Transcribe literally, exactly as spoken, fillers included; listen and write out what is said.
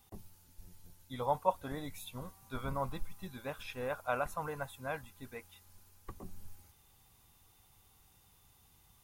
Il remporte l'élection, devenant député de Verchères à l'Assemblée nationale du Québec.